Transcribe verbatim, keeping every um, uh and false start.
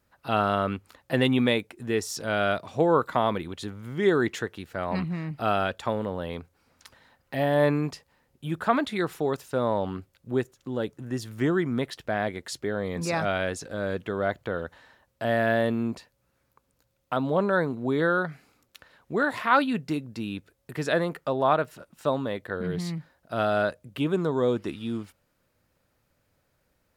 Um, and then you make this uh, horror comedy, which is a very tricky film mm-hmm. uh, tonally. And you come into your fourth film with like this very mixed bag experience yeah. uh, as a director. And I'm wondering where, where, how you dig deep, because I think a lot of filmmakers, mm-hmm. uh, given the road that you've